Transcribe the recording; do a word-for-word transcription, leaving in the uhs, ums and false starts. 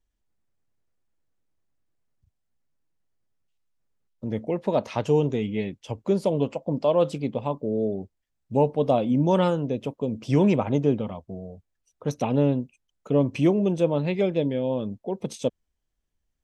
근데 골프가 다 좋은데 이게 접근성도 조금 떨어지기도 하고 무엇보다 입문하는데 조금 비용이 많이 들더라고. 그래서 나는 그런 비용 문제만 해결되면 골프 진짜